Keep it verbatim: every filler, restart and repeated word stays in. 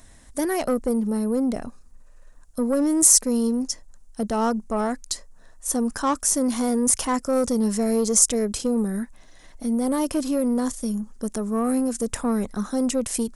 Then I opened my window. A woman screamed, a dog barked, some cocks and hens cackled in a very disturbed humor, and then I could hear nothing but the roaring of the torrent a hundred feet